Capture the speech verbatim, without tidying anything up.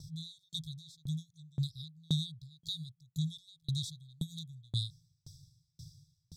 ಪ್ರದೇಶಗಳು ಇಂದಿನ ಆಗ್ನೇಯ ಢಾಕಾ ಮತ್ತು ಕುಮಿಲ್ಲಾ ಪ್ರದೇಶಗಳನ್ನು ಒಳಗೊಂಡಿವೆ.